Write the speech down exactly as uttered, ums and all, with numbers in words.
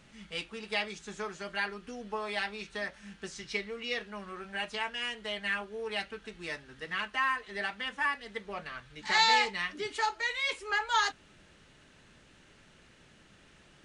E quelli che ha visto solo sopra lo tubo e ha visto per il cellulare, un ringraziamento e un augurio a tutti quanti di Natale, della Befana e di buon anno. Dice eh, bene? Dice benissimo, amore.